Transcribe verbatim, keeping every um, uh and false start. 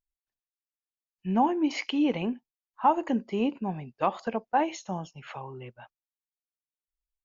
Nei myn skieding haw ik in tiid mei myn dochter op bystânsnivo libbe.